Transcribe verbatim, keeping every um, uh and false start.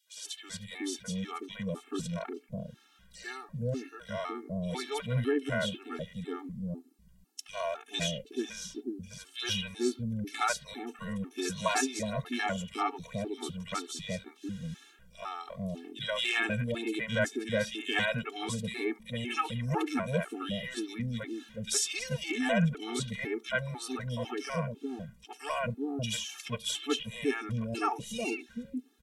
Well, he's always been a great pastor, but, you know, uh, his, his, his vision, his constantly improved. His last season on the Cavs probably was the most impressive season. Uh, you know, he added, when he came back to the Jets, he added a post game, and you know, he worked on that for years. Like, the season he added the post game, everyone was like, oh my god, LeBron just flipped, switched the hand. No, he,